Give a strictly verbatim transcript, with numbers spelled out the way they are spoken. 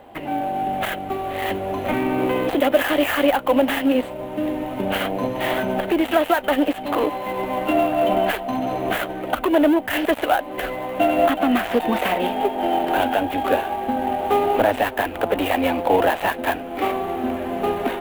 Sudah berhari-hari aku menangis. Tapi di sela-sela tangisku, aku menemukan sesuatu. Apa maksudmu, Sari? Kakang juga merasakan kepedihan yang kau rasakan.